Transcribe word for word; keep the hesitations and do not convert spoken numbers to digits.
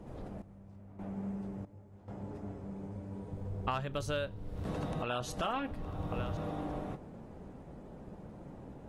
A chyba, że... Ale aż tak? Ale aż tak?